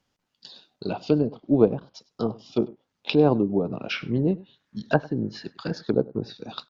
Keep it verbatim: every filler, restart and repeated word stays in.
La fenêtre ouverte, un feu clair-de-bois dans la cheminée y assainissait presque l'atmosphère.